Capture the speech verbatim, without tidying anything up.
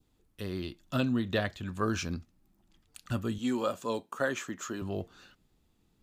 a unredacted version of a U F O crash retrieval